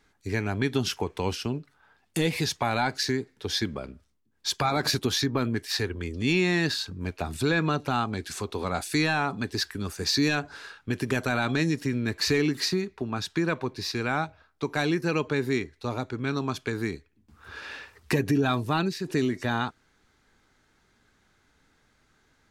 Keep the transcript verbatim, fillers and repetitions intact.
για να μην τον σκοτώσουν, έχεις παράξει το σύμπαν. Σπάραξε το σύμπαν με τις ερμηνείες, με τα βλέμματα, με τη φωτογραφία, με τη σκηνοθεσία, με την καταραμένη την εξέλιξη που μας πήρε από τη σειρά το καλύτερο παιδί, το αγαπημένο μας παιδί. Και αντιλαμβάνεσαι τελικά